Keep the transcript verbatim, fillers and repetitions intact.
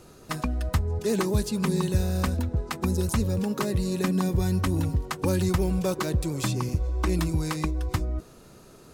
Lelo wachimwela mwenzo nsiva munkadila na bantu walibomba katushe anyway